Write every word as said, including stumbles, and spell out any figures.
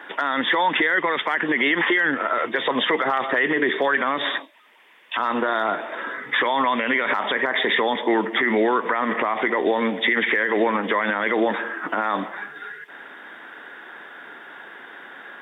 Um, Sean Kerr got us back in the game, Kieran, uh, just on the stroke of half time, maybe forty minutes. And uh, Sean ran in, he got a hat-trick. Actually, Sean scored two more. Brandon McClaffrey got one, James Kerr got one, and Johnny Nelly got one. Um,